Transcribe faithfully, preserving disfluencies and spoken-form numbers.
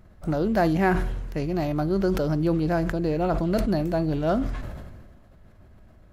nữ chúng ta gì ha, thì cái này mà cứ tưởng tượng hình dung vậy thôi, cái điều đó là con nít này chúng ta người lớn.